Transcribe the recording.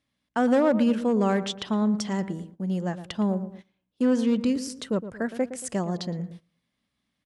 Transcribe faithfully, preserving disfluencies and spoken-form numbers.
Although a beautiful large Tom tabby when he left home, he was reduced to a perfect skeleton.